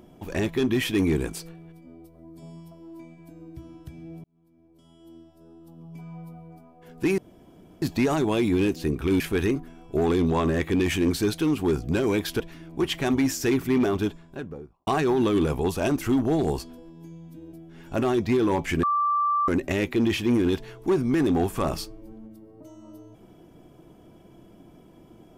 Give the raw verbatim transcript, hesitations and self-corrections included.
of air conditioning units. These D I Y units include fitting all-in-one air conditioning systems with no extra, which can be safely mounted at both high or low levels and through walls. An ideal option for an air conditioning unit with minimal fuss.